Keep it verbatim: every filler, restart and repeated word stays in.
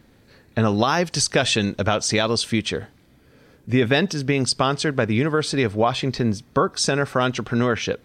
and a live discussion about Seattle's future. The event is being sponsored by the University of Washington's Burke Center for Entrepreneurship,